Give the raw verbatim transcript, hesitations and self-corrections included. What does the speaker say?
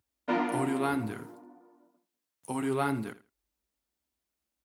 Audiolandr, Audiolandr.